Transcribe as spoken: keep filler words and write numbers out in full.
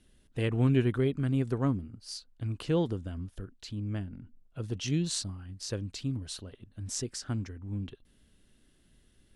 They had wounded a great many of the Romans, and killed of them thirteen men. Of the Jews' side, seventeen were slain, and six hundred wounded.